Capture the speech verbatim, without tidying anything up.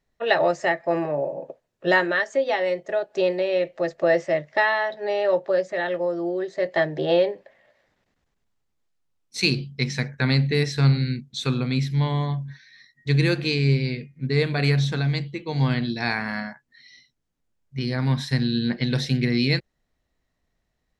La- O sea, como la masa y adentro tiene, pues puede ser carne o puede ser algo dulce también. Sí, exactamente, son, son lo mismo. Yo creo que deben variar solamente como en la, digamos, en, en los ingredientes.